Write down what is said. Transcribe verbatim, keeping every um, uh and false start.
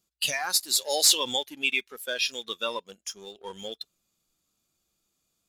CAST is also a multimedia professional development tool or multi